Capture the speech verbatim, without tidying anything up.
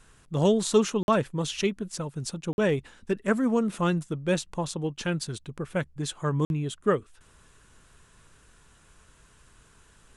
The whole social life must shape itself in such a way that everyone finds the best possible chances to perfect this harmonious growth.